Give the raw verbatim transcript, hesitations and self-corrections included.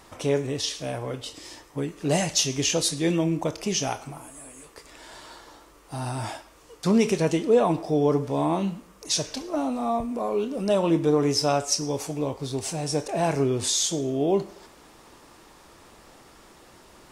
A kérdés fel, hogy, hogy lehetséges az, hogy önmagunkat kizsákmányoljuk. Tudnék, tehát egy olyan korban, és hát talán a, a neoliberalizációval foglalkozó fejezet erről szól,